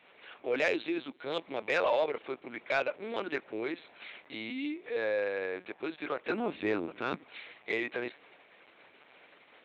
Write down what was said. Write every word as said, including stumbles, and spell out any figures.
Olhar os Rios do Campo, uma bela obra, foi publicada um ano depois e é, depois virou até novela, tá? Ele também